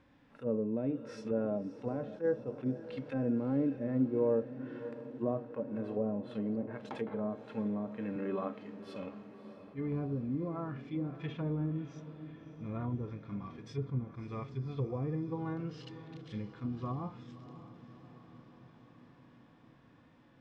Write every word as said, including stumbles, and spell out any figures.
So the lights uh, flash there, so please keep that in mind, and your lock button as well, so you might have to take it off to unlock it and relock it. So here we have the new R Fiat fisheye lens. No, that one doesn't come off. It's this one that comes off. This is a wide angle lens, and it comes off.